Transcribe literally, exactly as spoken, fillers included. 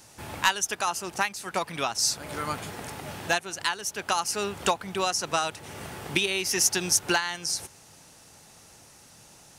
Alistair Castle, thanks for talking to us. Thank you very much. That was Alistair Castle talking to us about B A E Systems' plans